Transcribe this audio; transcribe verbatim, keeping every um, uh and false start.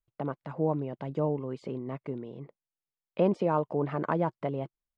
kiinnittämättä huomiota jouluisiin näkymiin. Ensi alkuun hän ajatteli,